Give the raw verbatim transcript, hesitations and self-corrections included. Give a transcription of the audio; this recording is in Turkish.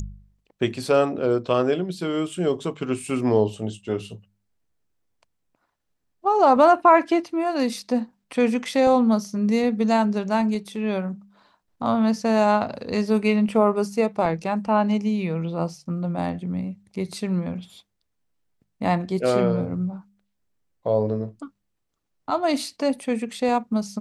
Peki sen e, taneli mi seviyorsun yoksa pürüzsüz mü olsun istiyorsun? Valla bana fark etmiyor da işte çocuk şey olmasın diye blenderdan geçiriyorum. Ama mesela ezogelin çorbası yaparken taneli yiyoruz aslında mercimeği. Geçirmiyoruz. Yani Ha, geçirmiyorum ben. anladım. Ama işte çocuk şey yapmasın.